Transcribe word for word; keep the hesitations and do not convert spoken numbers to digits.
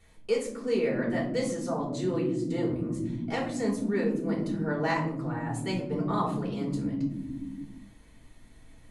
It's clear that this is all Julia's doings. Ever since Ruth went to her Latin class, they have been awfully intimate.